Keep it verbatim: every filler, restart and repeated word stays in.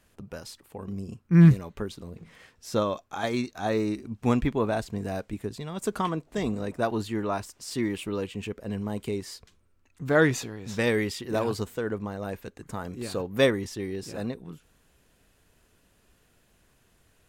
the best for me, mm. you know, personally. So I, I, when people have asked me that, because, you know, it's a common thing, like that was your last serious relationship. And in my case, very serious, very serious. Yeah. That was a third of my life at the time. Yeah. So very serious. Yeah. And it was